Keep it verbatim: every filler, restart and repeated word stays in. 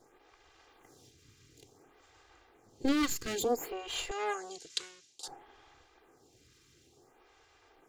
И скажите еще анекдот.